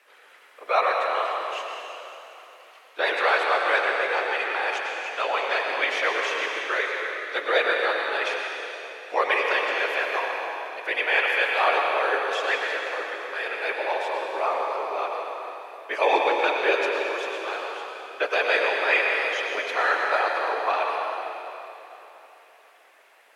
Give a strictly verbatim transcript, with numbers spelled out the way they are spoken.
About our tongues. James writes, my brethren, be not many masters, knowing that which shall receive the greater, the greater condemnation. For many things we offend all. If any man offend not in word, the same is a perfect man, and able also to bridle the whole body. Behold, we cut bits in the horses' mouths, that they may obey us, and we turn about the whole body.